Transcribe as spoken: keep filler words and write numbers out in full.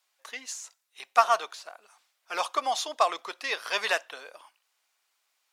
et paradoxale. Alors commençons par le côté révélateur.